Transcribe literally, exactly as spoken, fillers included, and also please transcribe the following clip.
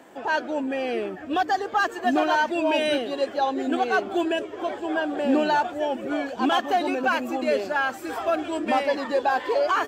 Pas gourmet. Matali parti de la gourmet. Nous pas gourmet contre nous même. Nous la prenons but. Matali parti déjà. Six bonnes gourmet. Matali débarqué. Ah